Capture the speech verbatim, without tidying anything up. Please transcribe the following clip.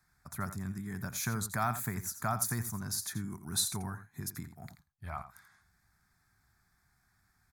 throughout the end of the year that shows God faith, God's faithfulness to restore his people. Yeah.